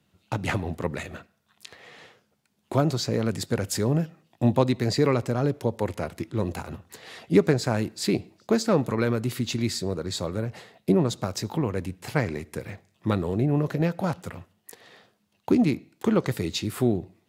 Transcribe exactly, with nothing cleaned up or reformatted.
abbiamo un problema. Quando sei alla disperazione, un po' di pensiero laterale può portarti lontano. Io pensai, sì, questo è un problema difficilissimo da risolvere in uno spazio colore di tre lettere, ma non in uno che ne ha quattro. Quindi quello che feci fu